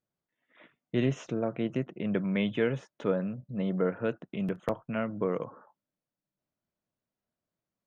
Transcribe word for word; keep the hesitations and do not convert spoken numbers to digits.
It is located in the Majorstuen neighborhood in the Frogner borough.